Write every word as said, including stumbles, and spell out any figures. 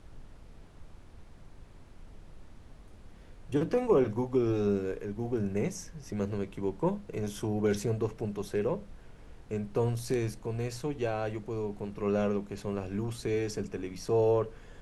Yo tengo el Google, el Google Nest, si más no me equivoco, en su versión dos punto cero. Entonces, con eso ya yo puedo controlar lo que son las luces, el televisor,